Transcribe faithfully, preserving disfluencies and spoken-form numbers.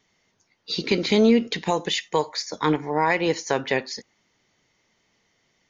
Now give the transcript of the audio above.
He continued to publish books on a variety of subjects.